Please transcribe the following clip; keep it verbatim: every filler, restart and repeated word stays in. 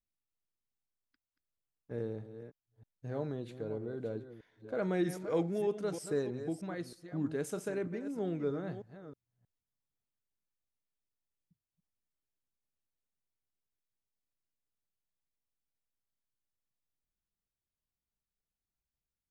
É, realmente, cara, é verdade. Cara, mas alguma outra série, um pouco mais curta? Essa série é bem longa, não é?